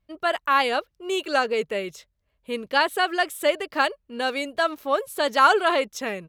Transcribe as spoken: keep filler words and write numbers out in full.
पर आयब नीक लगैत अछि। हिनका सभ लग सदिखन नवीनतम फोन सजाओल रहैत छनि।